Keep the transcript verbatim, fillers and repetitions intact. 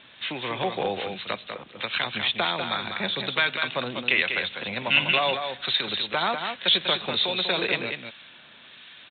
vroeger hoogovens, dat, dat, dat gaat nu staal maken. Hè, zoals de buitenkant van een IKEA-vestiging. Helemaal van blauw geschilderd staal. Daar zitten straks gewoon zonnecellen in.